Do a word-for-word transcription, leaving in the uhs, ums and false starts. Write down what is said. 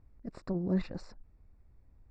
It's delicious.